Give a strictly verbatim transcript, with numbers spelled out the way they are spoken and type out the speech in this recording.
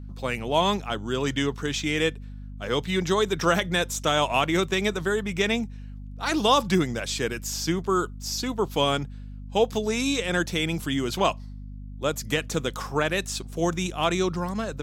playing along. I really do appreciate it. I hope you enjoyed the Dragnet style audio thing at the very beginning. I love doing that shit. It's super, super fun. Hopefully entertaining for you as well. Let's get to the credits for the audio drama at the